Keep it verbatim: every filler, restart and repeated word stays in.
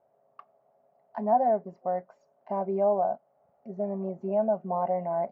Another of his works, "Fabiola", is in the Museum of Modern Art